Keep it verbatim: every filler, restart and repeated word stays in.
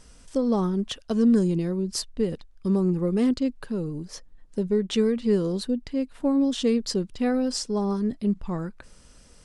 The launch of the Millionaire would spit among the romantic coves. The verdured hills would take formal shapes of terrace, lawn, and park.